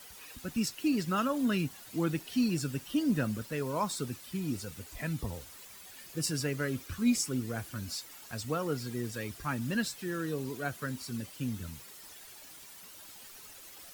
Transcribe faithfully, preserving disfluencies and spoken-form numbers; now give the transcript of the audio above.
But these keys not only were the keys of the kingdom, but they were also the keys of the temple. This is a very priestly reference, as well as it is a prime ministerial reference in the kingdom.